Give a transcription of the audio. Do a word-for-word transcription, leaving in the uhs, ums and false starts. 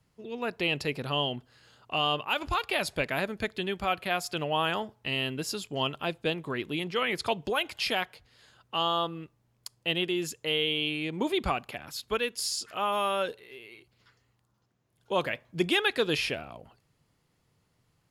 we'll let Dan take it home. Um, I have a podcast pick. I haven't picked a new podcast in a while, and this is one I've been greatly enjoying. It's called Blank Check, um, and it is a movie podcast, but it's... Uh, well, okay, the gimmick of the show